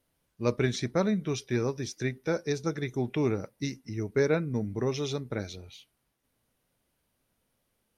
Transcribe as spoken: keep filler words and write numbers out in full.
La principal indústria del districte és l'agricultura i hi operen nombroses empreses.